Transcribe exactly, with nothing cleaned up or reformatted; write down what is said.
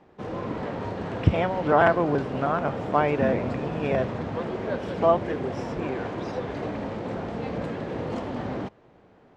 Camel Driver was not a fighter, and he had assaulted with Sears.